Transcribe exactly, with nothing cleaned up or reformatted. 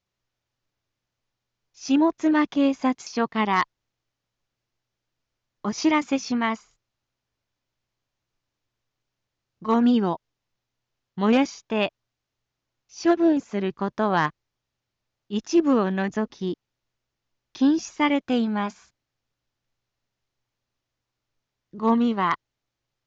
下妻警察署からお知らせします。ゴミを燃やして処分することは一部を除き禁止されています。ゴミは